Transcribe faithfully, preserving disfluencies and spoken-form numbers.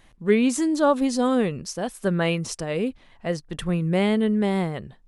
reasons of his own, that's the mainstay, as between man and man.